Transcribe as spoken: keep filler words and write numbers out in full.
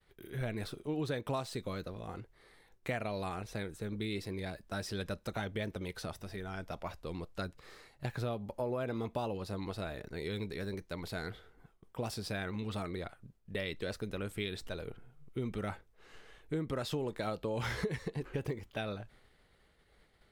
yhden ja usein klassikoita vaan kerrallaan sen, sen biisin, ja, tai sille totta kai pientä miksausta siinä aina tapahtuu, mutta et, ehkä se on ollut enemmän paluu semmoiseen jotenkin tämmöiseen klassiseen musan ja day-työskentelyyn, fiilistelyyn. Ympyrä, ympyrä sulkeutuu jotenkin tällä.